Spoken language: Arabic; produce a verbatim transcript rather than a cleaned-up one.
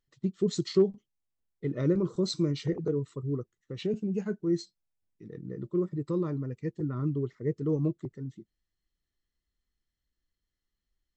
تديك فرصه شغل الاعلام الخاص مش هيقدر يوفره لك. فشايف ان دي حاجه كويسه، ل- ل- لكل واحد يطلع الملكات اللي عنده والحاجات اللي هو ممكن يتكلم فيها.